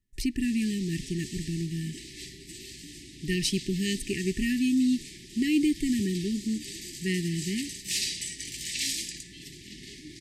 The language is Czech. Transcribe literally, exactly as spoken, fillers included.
připravila Martina Urbanová. Další pohádky a vyprávění najdete na mém blogu w w w